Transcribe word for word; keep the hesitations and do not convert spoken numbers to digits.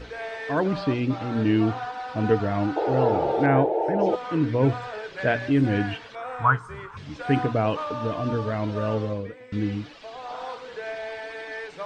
are we seeing a new Underground Railroad? Now, I don't invoke that image like think about the Underground Railroad and the